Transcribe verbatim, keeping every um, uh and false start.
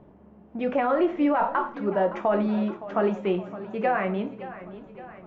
you can only fill up up to the trolley trolley space you get what I mean